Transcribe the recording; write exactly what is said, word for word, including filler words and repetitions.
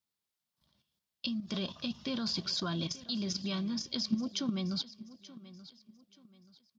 Entre heterosexuales y lesbianas es mucho menos.